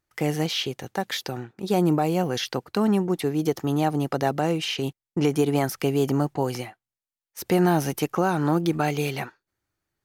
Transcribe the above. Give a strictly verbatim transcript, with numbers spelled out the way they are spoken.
защита, так что я не боялась, что кто-нибудь увидит меня в неподобающей для деревенской ведьмы позе. Спина затекла, ноги болели.